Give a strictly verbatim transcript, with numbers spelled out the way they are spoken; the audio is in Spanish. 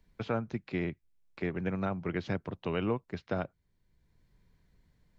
restaurante que, que venden una hamburguesa de Portobelo que está